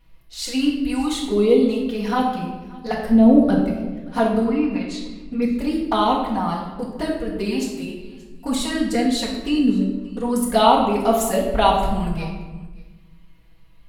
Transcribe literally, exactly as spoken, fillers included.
ਸ਼੍ਰੀ ਪੀਯੂਸ਼ ਗੋਇਲ ਨੇ ਕਿਹਾ ਕਿ ਲਖਨਊ ਅਤੇ ਹਰਦੋਈ ਵਿੱਚ ਮਿਤਰੀ ਪਾਰਕ ਨਾਲ ਉੱਤਰ ਪ੍ਰਦੇਸ਼ ਦੀ ਕੁਸ਼ਲ ਜਨਸ਼ਕਤੀ ਨੂੰ ਰੋਜ਼ਗਾਰ ਦੇ ਅਵਸਰ ਪ੍ਰਾਪਤ ਹੋਣਗੇ।